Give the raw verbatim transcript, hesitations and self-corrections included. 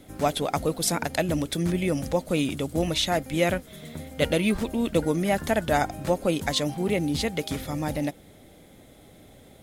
wato akwai kusan akalla mutum miliyan bakwai da goma sha biyar da ɗari hudu da goma tara da bakwai a jamhuriyar Nijar da ke fama da